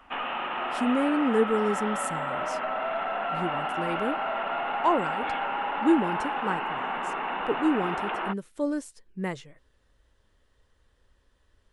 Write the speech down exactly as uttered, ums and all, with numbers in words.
Humane liberalism says, you want labor? All right, we want it likewise, but we want it in the fullest measure.